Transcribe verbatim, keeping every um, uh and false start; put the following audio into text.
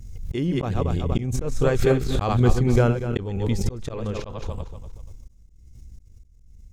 এই বাহিনী INSAS rifle, submachine গান এবং পিস্তল চালানোয় সক্ষম।